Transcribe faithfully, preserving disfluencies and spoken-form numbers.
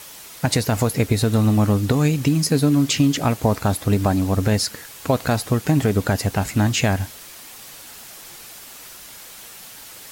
Acesta a fost episodul numărul doi din sezonul cinci al podcastului Banii Vorbesc, podcastul pentru educația ta financiară.